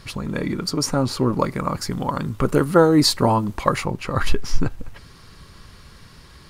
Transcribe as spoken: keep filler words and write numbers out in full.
partially negative. So it sounds sort of like an oxymoron, but they're very strong partial charges.